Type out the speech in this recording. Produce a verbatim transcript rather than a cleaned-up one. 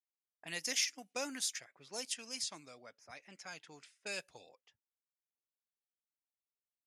An additional bonus track was later released on their website entitled "Fairport".